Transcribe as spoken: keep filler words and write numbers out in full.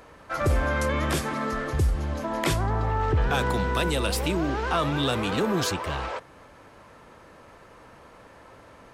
Acompanya l'estiu amb la millor música.